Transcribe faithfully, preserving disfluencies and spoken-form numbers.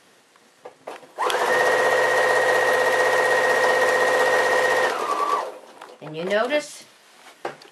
And you notice